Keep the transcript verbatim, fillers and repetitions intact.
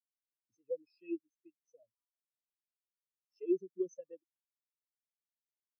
Que sejamos cheios do Espírito Santo, cheios da tua sabedoria,